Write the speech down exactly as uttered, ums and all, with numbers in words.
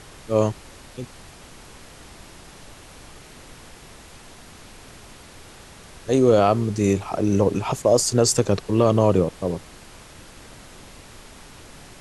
اه. ايوه يا عم، دي الح- الحفله اصلا يا اسطى كانت كلها نار يعتبر.